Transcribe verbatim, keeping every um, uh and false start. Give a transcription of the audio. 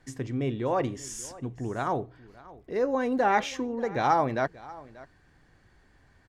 lista de melhores, no plural, eu ainda acho legal, ainda